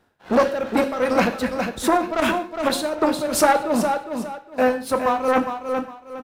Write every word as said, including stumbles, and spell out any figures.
Letter B pa rin lahat yan. Sobra, masyadong persado. Eh, sa paralan,